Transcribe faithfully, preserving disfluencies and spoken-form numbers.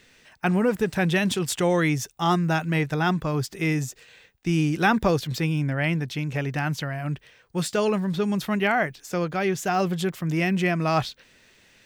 And one of the tangential stories on that Maeve the Lamppost is the lamppost from Singing in the Rain that Gene Kelly danced around was stolen from someone's front yard. So a guy who salvaged it from the M G M lot